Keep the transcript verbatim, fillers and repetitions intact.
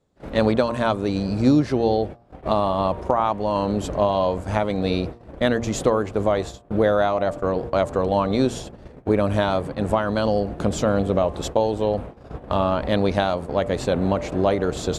and we don't have the usual uh, problems of having the energy storage device wear out after a, after a long use. We don't have environmental concerns about disposal, uh, and we have, like I said, much lighter systems.